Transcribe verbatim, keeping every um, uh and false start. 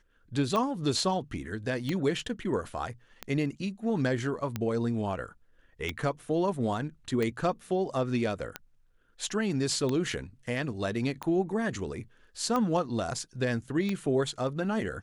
Dissolve the saltpeter that you wish to purify in an equal measure of boiling water, a cupful of one to a cupful of the other. Strain this solution and, letting it cool gradually, somewhat less than three-fourths of the niter,